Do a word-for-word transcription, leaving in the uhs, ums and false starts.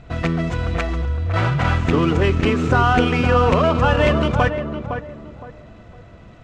दूल्हे की सालियों हरे दुपट्टे